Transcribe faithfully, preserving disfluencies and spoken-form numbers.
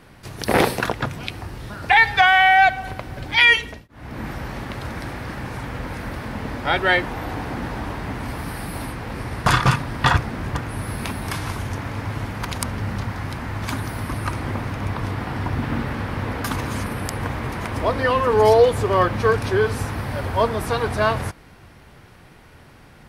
Hard right. On the honor rolls of our churches and on the cenotaphs